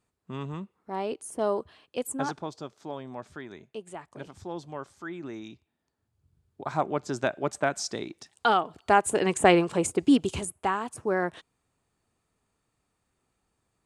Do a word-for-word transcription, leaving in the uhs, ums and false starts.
Mhm. Right? So, it's As not opposed to flowing more freely. And if Exactly. it flows more freely, wh how what does that what's that state? Oh, that's an exciting place to be because that's where